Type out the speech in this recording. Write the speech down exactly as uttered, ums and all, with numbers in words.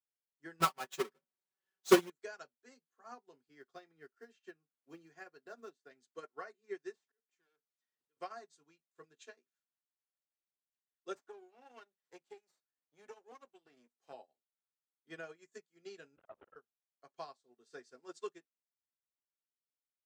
you're not my children. So you've got a big problem here claiming you're Christian when you haven't done those things. But right here, this scripture divides the wheat from the chaff. Let's go on in case you don't want to believe Paul. You know, you think you need another apostle to say something. Let's look at